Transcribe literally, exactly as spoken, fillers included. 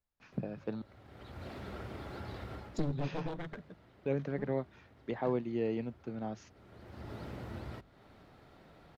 في فيلم. لو انت فاكر، هو بيحاول ي- ينط من على الس-